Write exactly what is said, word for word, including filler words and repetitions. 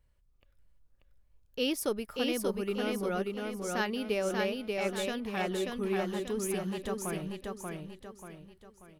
এই ছবিখনে বহুদিনৰ মূৰত ছানী দেওলে একশ্যন ধাৰালৈ ঘূৰি অহাটো চিহ্নিত কৰে।